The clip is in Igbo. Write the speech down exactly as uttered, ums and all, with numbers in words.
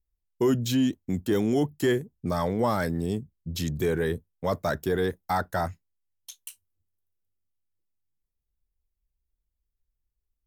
ojii nke nwoke na nwanyị jidere nwatakịrị aka.